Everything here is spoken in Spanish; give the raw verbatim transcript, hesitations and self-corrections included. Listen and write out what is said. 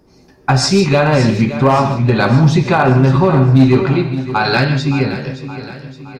Así gana el Victoire de la música al mejor videoclip al año siguiente.